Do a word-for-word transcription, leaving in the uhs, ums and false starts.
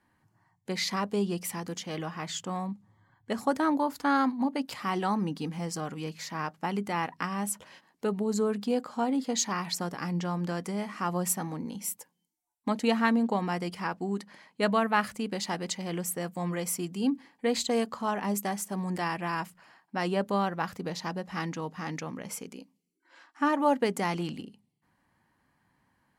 به شب صد و چهل و هشتم به خودم گفتم ما به کلام میگیم هزار و یک شب، ولی در اصل به بزرگی کاری که شهرزاد انجام داده حواسمون نیست. ما توی همین گنبد کبود یه بار وقتی به شب چهل و سوم رسیدیم رشته کار از دستمون در رفت و یه بار وقتی به شب پنجاه و پنجم رسیدیم. هر بار به دلیلی.